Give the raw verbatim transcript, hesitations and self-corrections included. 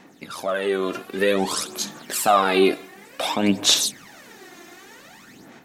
Chwaraewr fuwch, thai, pont.